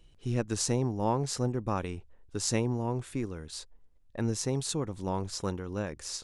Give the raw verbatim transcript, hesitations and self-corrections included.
He had the same long, slender body, the same long feelers, and the same sort of long, slender legs.